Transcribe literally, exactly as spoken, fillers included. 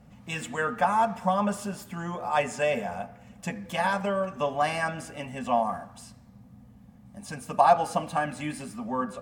is where God promises through Isaiah to gather the lambs in his arms. And since the Bible sometimes uses the words